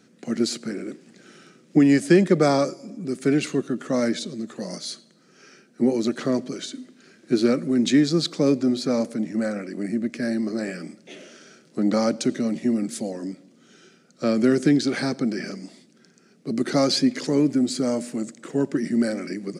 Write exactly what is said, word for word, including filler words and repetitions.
participate in it. When you think about the finished work of Christ on the cross and what was accomplished, is that when Jesus clothed himself in humanity, when he became a man, when God took on human form, uh, there are things that happened to him. But because he clothed himself with corporate humanity, with